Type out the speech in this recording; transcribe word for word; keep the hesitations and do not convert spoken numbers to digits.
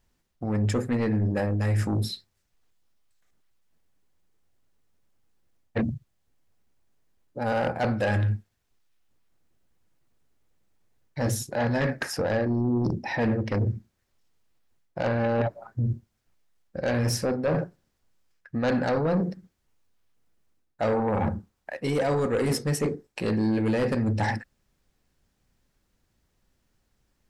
ونشوف مين ال- اللي هيفوز. آه، أبدأ أنا. أسألك سؤال حلو كده. آه، آه، السؤال ده: من أول أو إيه أول رئيس مسك الولايات المتحدة؟